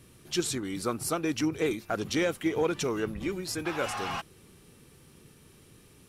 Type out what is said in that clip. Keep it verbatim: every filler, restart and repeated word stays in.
Series on Sunday, June eighth at the J F K Auditorium, U East Saint Augustine.